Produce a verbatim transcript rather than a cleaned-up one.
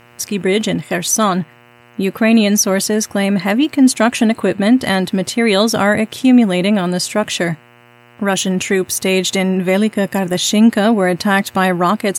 Bridge in Kherson. Ukrainian sources claim heavy construction equipment and materials are accumulating on the structure. Russian troops staged in Velika Kardashinka were attacked by rockets